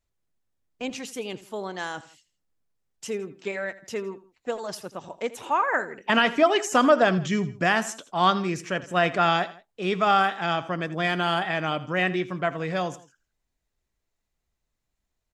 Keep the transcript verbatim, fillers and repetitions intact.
interesting and full enough to Garrett to fill us with a whole, it's hard. And I feel like some of them do best on these trips, like uh, Ava uh, from Atlanta and uh, Brandy from Beverly Hills.